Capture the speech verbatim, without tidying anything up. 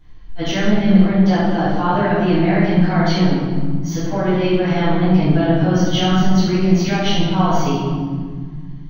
a German immigrant dubbed the father of the American cartoon, supported Abraham Lincoln but opposed Johnson's Reconstruction policy.